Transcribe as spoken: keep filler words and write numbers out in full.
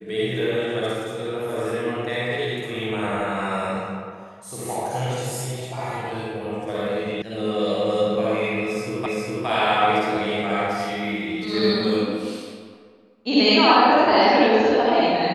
Depende também das coisas que eu vou fazer, não tem aquele clima sufocante, assim, tipo, ai meu Deus, quando vai andando, andando, correndo, super, super rápido, alguém bate, tipo. E nem hora pra trás pra você também, né?